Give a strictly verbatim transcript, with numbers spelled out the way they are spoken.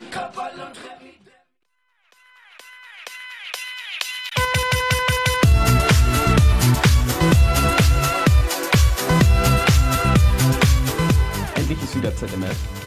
Endlich ist wieder Z M F.